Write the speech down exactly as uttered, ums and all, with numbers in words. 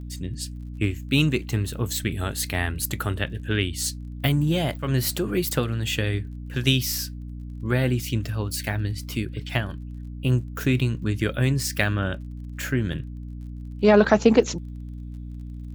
listeners who've been victims of sweetheart scams to contact the police. And yet, from the stories told on the show, police rarely seem to hold scammers to account, including with your own scammer, Truman. Yeah, look, I think it's